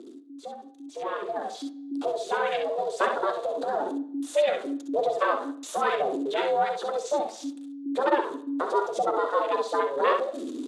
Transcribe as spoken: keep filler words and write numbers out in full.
Signing a new psychological thriller, Fear, which is out Friday, January twenty-sixth. Coming up, I'm talking to you about how you gotta sign rapid,